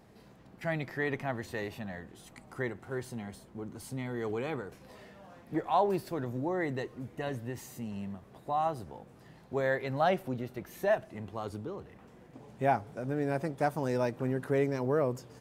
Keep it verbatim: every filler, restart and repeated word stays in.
trying to create a conversation or just create a person or a scenario, whatever, you're always sort of worried that does this seem plausible? Where in life we just accept implausibility. Yeah, I mean, I think definitely like when you're creating that world,